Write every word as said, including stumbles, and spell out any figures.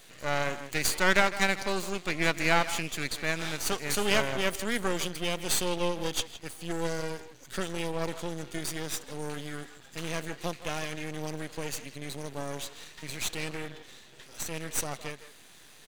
Uh, they start out kind of closed loop, but you have the option to expand them. If, so, if, so we have uh, we have three versions. We have the Solo, which if you're currently a water cooling enthusiast, or you and you have your pump die on you and you want to replace it, you can use one of ours. These are standard standard socket.